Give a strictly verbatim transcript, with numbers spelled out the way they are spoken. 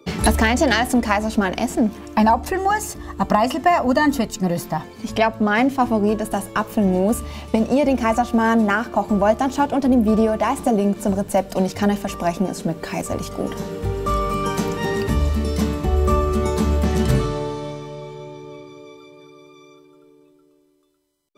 Was kann ich denn alles zum Kaiserschmarrn essen? Ein Apfelmus, ein Preiselbeer oder ein Zwetschgenröster. Ich glaube, mein Favorit ist das Apfelmus. Wenn ihr den Kaiserschmarrn nachkochen wollt, dann schaut unter dem Video, da ist der Link zum Rezept und ich kann euch versprechen, es schmeckt kaiserlich gut.